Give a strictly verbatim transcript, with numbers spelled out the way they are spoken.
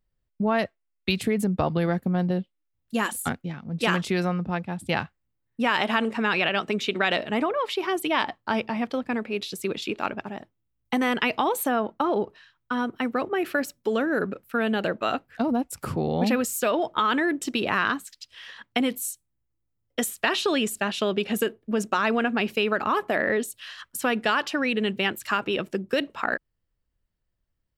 what Beach Reads and Bubbly recommended? Yes. Uh, yeah. When she, yeah. when she was on the podcast. Yeah. Yeah. It hadn't come out yet. I don't think she'd read it. And I don't know if she has yet. I, I have to look on her page to see what she thought about it. And then I also, oh, um, I wrote my first blurb for another book. Oh, that's cool. Which I was so honored to be asked. And it's especially special because it was by one of my favorite authors. So I got to read an advanced copy of The Good Part.